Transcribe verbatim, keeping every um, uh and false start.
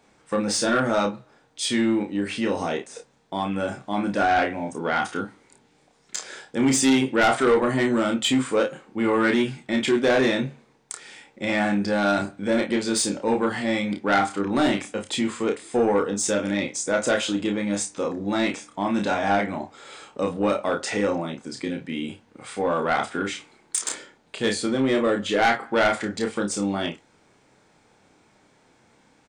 from the center hub to your heel height on the on the diagonal of the rafter. Then we see rafter overhang run, two foot. We already entered that in. And uh, then it gives us an overhang rafter length of two foot four and seven eighths. That's actually giving us the length on the diagonal of what our tail length is going to be for our rafters. Okay, so then we have our jack rafter difference in length.